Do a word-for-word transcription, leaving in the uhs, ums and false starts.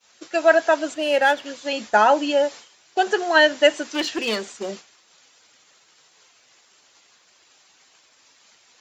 porque agora estavas em Erasmus em Itália. Conta-me lá dessa tua experiência.